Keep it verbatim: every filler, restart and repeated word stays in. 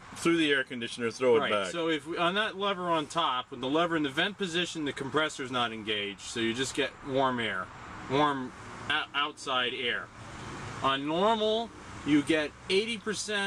through the air conditioner, throw right. it back. So if we, on that lever on top, with the lever in the vent position, the compressor is not engaged, so you just get warm air, warm outside air. On normal, you get eighty percent